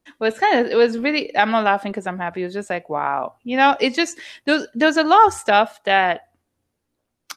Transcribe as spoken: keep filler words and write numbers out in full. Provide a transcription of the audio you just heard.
Well, it's kind of, it was really, I'm not laughing because I'm happy. It was just like, wow. You know, it just, there was, there was a lot of stuff that